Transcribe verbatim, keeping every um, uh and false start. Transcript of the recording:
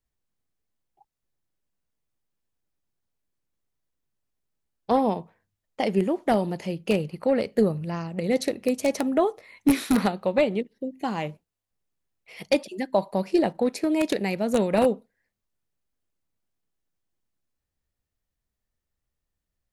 Ồ, tại vì lúc đầu mà thầy kể thì cô lại tưởng là đấy là chuyện cây tre chăm đốt, nhưng mà có vẻ như không phải. Ê, chính ra có có khi là cô chưa nghe chuyện này bao giờ đâu.